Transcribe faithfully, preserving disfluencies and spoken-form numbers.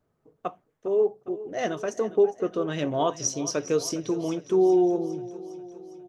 há pouco, é, não faz tão pouco que eu tô no remoto, assim, só que eu sinto muito,